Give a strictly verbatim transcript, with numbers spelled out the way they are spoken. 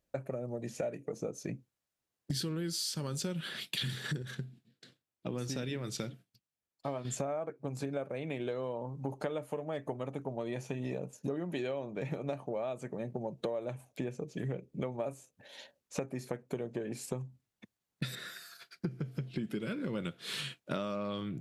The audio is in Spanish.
para memorizar y cosas así. Y solo es avanzar. avanzar sí. y avanzar. Avanzar, conseguir la reina y luego buscar la forma de comerte como diez seguidas. Yo vi un video donde una jugada se comían como todas las piezas y fue lo más satisfactorio que he visto. Literal, bueno. Um,